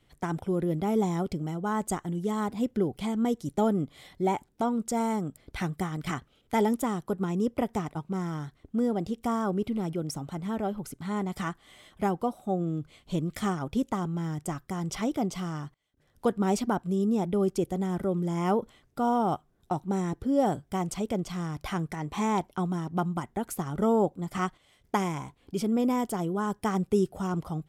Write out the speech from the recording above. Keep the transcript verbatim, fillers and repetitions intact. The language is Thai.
ตามครัวเรือนได้แล้วถึงแม้ว่าจะอนุญาตให้ปลูกแค่ไม่กี่ต้นและต้องแจ้งทางการค่ะแต่หลังจากกฎหมายนี้ประกาศออกมาเมื่อวันที่เก้ามิถุนายนสองพันห้าร้อยหกสิบห้านะคะเราก็คงเห็นข่าวที่ตามมาจากการใช้กัญชากฎหมายฉบับนี้เนี่ยโดยเจตนารมณ์แล้วก็ออกมาเพื่อการใช้กัญชาทางการแพทย์เอามาบำบัดรักษาโรคนะคะแต่ดิฉันไม่แน่ใจว่าการตีความของ